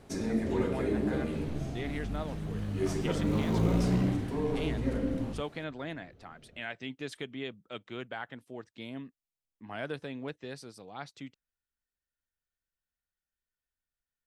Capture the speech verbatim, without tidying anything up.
Dan, here's another one for you. Yes, it can. And so can Atlanta at times. And I think this could be a, a good back and forth game. My other thing with this is the last two